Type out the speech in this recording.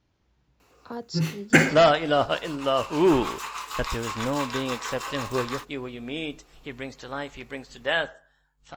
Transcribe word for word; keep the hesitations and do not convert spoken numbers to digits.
La ilaha illahu. That there is no being except Him. Who you, who you meet, He brings to life, He brings to death.